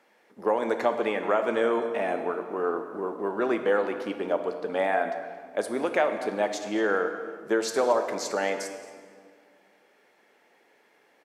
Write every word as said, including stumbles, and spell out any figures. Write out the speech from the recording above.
growing the company in revenue, and we're, we're, we're, we're really barely keeping up with demand. As we look out into next year, there still are constraints